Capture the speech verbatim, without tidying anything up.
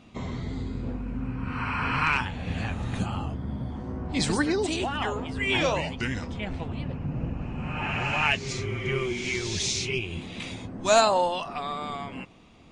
I have come. He's Mister real? T, wow, you're he's real. Damn. Can't believe it. What do you seek? Well, um...